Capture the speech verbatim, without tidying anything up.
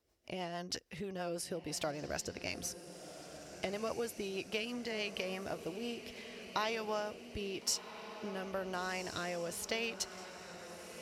And who knows, he'll be starting the rest of the games. And in what was the game day game of the week, Iowa beat number nine Iowa State